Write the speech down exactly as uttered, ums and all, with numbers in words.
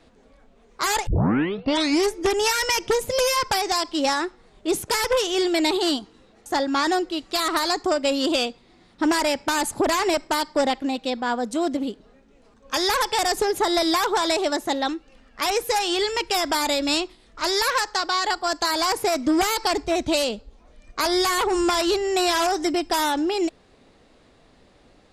और वो इस दुनिया में किस लिए पैदा किया इसका भी इल्म नहीं। मुसलमानों की क्या हालत हो गई है हमारे पास कुरान पाक को रखने के बावजूद भी। अल्लाह के रसूल सल्लल्लाहु अलैहि वसल्लम ऐसे इल्म के बारे में अल्लाह तबारक व तआला से दुआ करते थे, अल्लाहुम्मा इन्नी अऊज़ु बिका मिन